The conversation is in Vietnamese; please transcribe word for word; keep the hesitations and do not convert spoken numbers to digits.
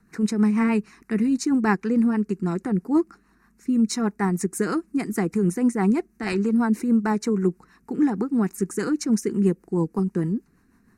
không trăm hai mươi hai, đoạt huy chương bạc Liên hoan kịch nói toàn quốc. Phim Cho tàn rực rỡ nhận giải thưởng danh giá nhất tại Liên hoan phim Ba Châu Lục cũng là bước ngoặt rực rỡ trong sự nghiệp của Quang Tuấn.